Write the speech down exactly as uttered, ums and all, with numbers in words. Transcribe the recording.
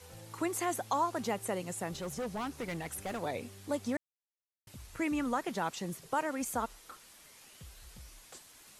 Quince has all the jet-setting essentials you'll want for your next getaway, like your premium luggage options, buttery soft